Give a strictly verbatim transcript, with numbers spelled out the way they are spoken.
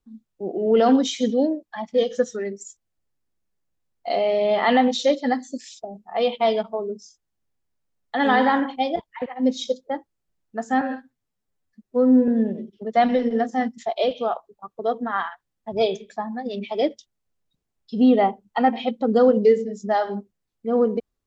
و- ولو مش هدوم هتلاقي اكسسوارز. آه انا مش شايفه نفسي في في اي حاجه خالص. انا لو عايزه مم. اعمل حاجه، عايزه اعمل شركه مثلا تكون بتعمل مثلا اتفاقات وتعاقدات مع حاجات، فاهمه؟ يعني حاجات كبيره. انا بحب جو البيزنس ده قوي، جو